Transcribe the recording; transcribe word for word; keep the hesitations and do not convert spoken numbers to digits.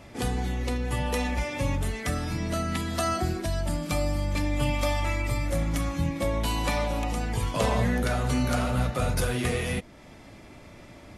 Om Gam Ganapataye